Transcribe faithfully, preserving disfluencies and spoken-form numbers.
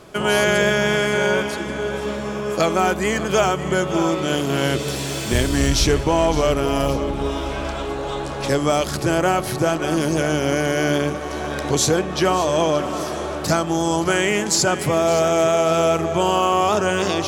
فقط این غم بمونه، نمیشه باورم که وقت رفتنه. حسین جان تموم این سفر بارش